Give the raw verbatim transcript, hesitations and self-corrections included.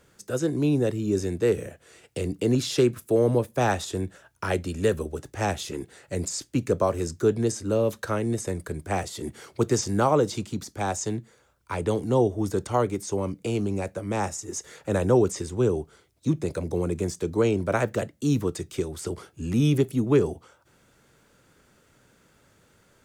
doesn't mean that he isn't there. In any shape, form, or fashion, I deliver with passion and speak about his goodness, love, kindness, and compassion. With this knowledge he keeps passing, I don't know who's the target, so I'm aiming at the masses. And I know it's his will. You think I'm going against the grain, but I've got evil to kill, so leave if you will.